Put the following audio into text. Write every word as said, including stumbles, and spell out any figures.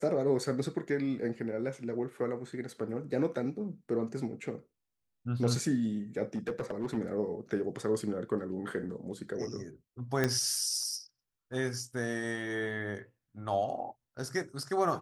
Está raro, o sea, no sé por qué el- en general la, la vuelve feo a la música en español. Ya no tanto, pero antes mucho. No sé Ujú. si a ti te pasaba algo similar o te llegó a pasar algo similar con algún género, música o algo. Eh, pues, este, no, es que, es que bueno.